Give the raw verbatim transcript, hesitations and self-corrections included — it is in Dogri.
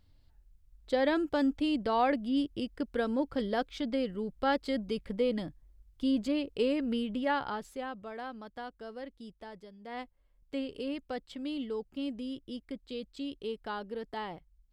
चरमपंथी दौड़ गी इक प्रमुख लक्ष दे रूपा च दिखदे न की जे एह् मीडिया आसेआ बड़ा मता कवर कीता जंदा ऐ ते एह् पच्छमी लोकें दी इक चेची एकाग्रता ऐ।